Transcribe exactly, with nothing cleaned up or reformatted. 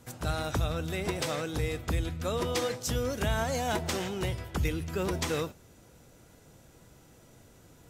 हौले हौले दिल को चुराया तुमने, दिल को तो